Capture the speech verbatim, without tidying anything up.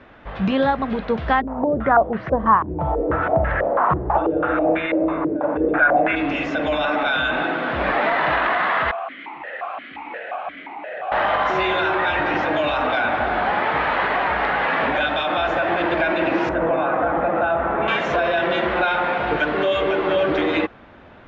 bila membutuhkan modal usaha. Disekolahkan, silakan disekolahkan. Nggak apa-apa sertifikat ini disekolahkan, tetapi saya minta betul-betul di